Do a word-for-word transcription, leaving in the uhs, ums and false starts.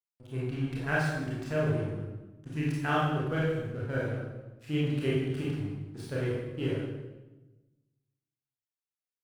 Indeed, to ask you to tell him that it is out of the question for her, she indicated Kitty to stay here.